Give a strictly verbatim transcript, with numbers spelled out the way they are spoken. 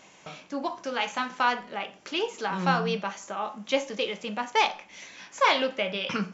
to walk to like some far like place lah far away bus stop just to take the same bus back so I looked at it